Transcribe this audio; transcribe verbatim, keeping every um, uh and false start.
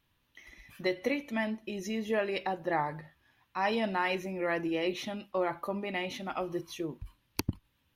The treatment is usually a drug, ionizing radiation, or a combination of the two.